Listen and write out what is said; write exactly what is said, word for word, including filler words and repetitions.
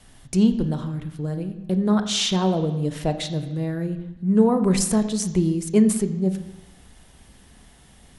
deep in the heart of Letty, and not shallow in the affection of Mary, nor were such as these insignificant.